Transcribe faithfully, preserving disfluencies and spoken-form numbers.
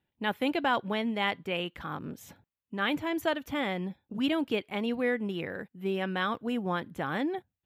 Now think about when that day comes. Nine times out of ten, we don't get anywhere near the amount we want done